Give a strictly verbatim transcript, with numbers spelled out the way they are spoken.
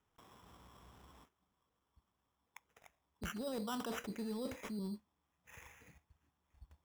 сделай банковский перевод сыну